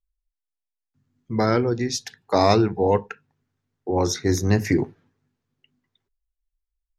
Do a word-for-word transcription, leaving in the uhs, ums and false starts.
Biologist Carl Vogt was his nephew.